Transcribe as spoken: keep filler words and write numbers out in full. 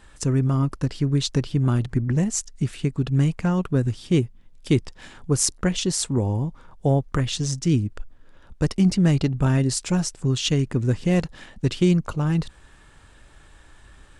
The remark that he wished that he might be blessed if he could make out whether he, Kit, was precious raw or precious deep, but intimated by a distrustful shake of the head that he inclined